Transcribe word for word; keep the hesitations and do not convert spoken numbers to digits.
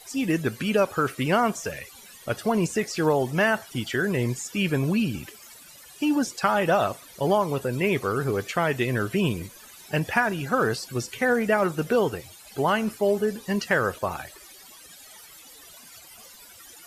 proceeded to beat up her fiancé, a twenty-six-year-old math teacher named Stephen Weed. He was tied up, along with a neighbor who had tried to intervene, and Patty Hearst was carried out of the building, blindfolded and terrified.